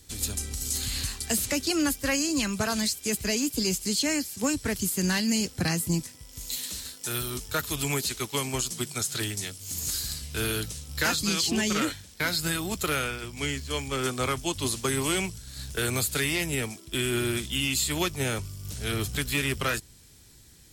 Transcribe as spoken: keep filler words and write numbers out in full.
С каким настроением бараножские строители встречают свой профессиональный праздник? Как вы думаете, какое может быть настроение? Каждое утро, каждое утро мы идем на работу с боевым настроением. И сегодня, в преддверии праздника,